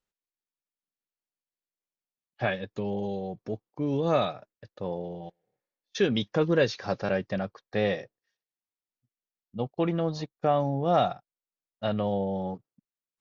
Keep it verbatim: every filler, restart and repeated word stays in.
はい、えっと、僕は、えっと、週みっかぐらいしか働いてなくて、残りの時間は、あの、